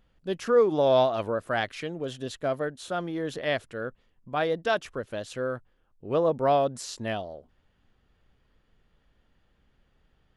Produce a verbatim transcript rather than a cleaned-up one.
The true law of refraction was discovered some years after by a Dutch professor, Willebrord Snell.